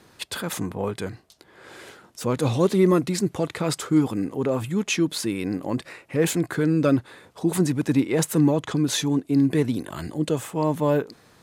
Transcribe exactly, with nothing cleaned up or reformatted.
treffen wollte. Sollte heute jemand diesen Podcast hören oder auf YouTube sehen und helfen können, dann rufen Sie bitte die erste Mordkommission in Berlin an unter Vorwahl